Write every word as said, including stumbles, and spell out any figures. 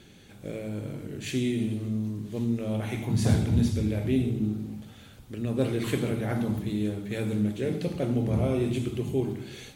شيء ظن راح يكون سهل بالنسبة للاعبين بالنظر للخبرة اللي عندهم في في هذا المجال. تبقى المباراة يجب الدخول